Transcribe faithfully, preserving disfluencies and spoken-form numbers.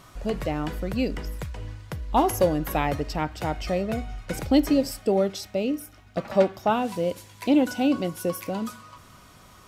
put down for use. Also inside the Chop Chop trailer is plenty of storage space, a coat closet, entertainment system,